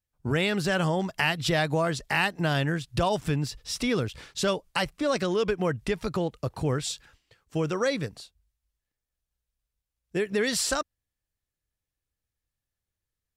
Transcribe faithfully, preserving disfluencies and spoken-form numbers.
Rams at home, at Jaguars, at Niners, Dolphins, Steelers. So I feel like a little bit more difficult, of course, for the Ravens. There, there is some.